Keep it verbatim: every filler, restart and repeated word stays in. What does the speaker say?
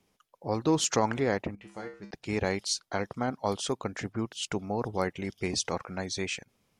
Although strongly identified with gay rights, Altman also contributes to more widely based organizations.